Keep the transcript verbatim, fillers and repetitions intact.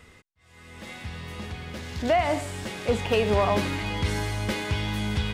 This is Kay's World.